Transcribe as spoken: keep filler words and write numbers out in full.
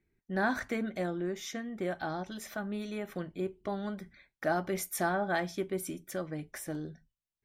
Nach dem Erlöschen der Adelsfamilie von Epont gab es zahlreiche Besitzerwechsel.